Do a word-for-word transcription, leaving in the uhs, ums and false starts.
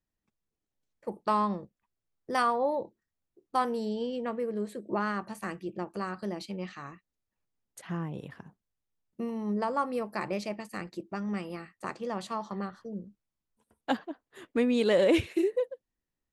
ถูกต้องแล้วตอนนี้น้องบิวรู้สึกว่าภาษาอังกฤษเรากล้าขึ้นแล้วใช่ไหมคะใช่ค่ะ อืมแล้วเรามีโอกาสได้ใช้ภาษาอังกฤษบ้างไหมอะจากที่เราชอบเขามากขึ้น ไม่มีเลย